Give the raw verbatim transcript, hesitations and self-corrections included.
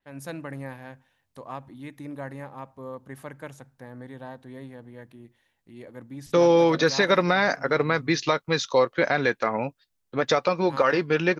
Pension बढ़िया है। तो आप ये तीन गाड़ियां आप प्रिफर कर सकते हैं। मेरी राय तो यही है भैया कि ये अगर बीस लाख तक तो आप जैसे जा अगर रहे मैं हैं। अगर मैं बीस लाख में स्कॉर्पियो एन लेता हूँ, तो मैं चाहता हूँ कि वो हाँ गाड़ी हाँ। मेरे लिए